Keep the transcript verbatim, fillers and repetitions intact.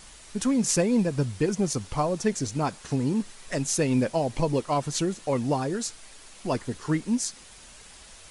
Between saying that the business of politics is not clean and saying that all public officers are liars, like the Cretans.